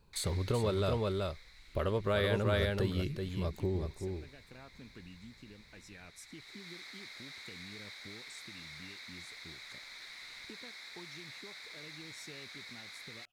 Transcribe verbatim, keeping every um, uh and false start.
సముద్రం వల్ల వల్ల పడవ ప్రయాణం ప్రయాణం మాకు Итак, О Джин Хёк родился пятнадцатого